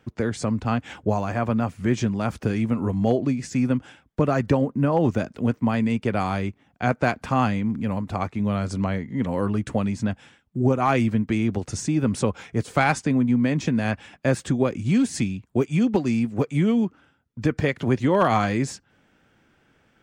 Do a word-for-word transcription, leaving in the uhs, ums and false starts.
there sometime while I have enough vision left to even remotely see them. But I don't know that with my naked eye at that time, you know, I'm talking when I was in my, you know, early twenties now, would I even be able to see them? So it's fascinating when you mention that as to what you see, what you believe, what you depict with your eyes.